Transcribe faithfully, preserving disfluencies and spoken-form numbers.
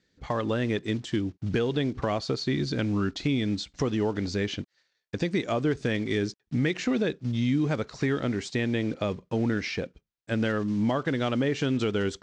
parlaying it into building processes and routines for the organization. I think the other thing is make sure that you have a clear understanding of ownership. And there are marketing automations or there's